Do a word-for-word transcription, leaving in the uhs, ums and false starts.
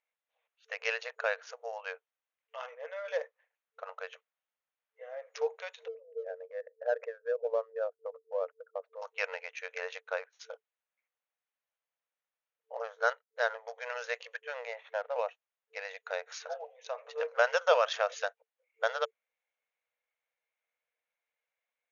İşte gelecek kaygısı bu oluyor. Aynen öyle. Kankacığım. Yani çok kötü durumda. Yani herkeste olan bir hastalık bu artık. Hastalık yerine geçiyor gelecek kaygısı. O yüzden yani bugünümüzdeki bütün gençlerde var gelecek kaygısı. İşte bende de var şahsen. Bende de